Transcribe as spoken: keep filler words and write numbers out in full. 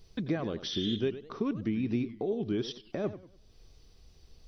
A galaxy that could be the oldest ever.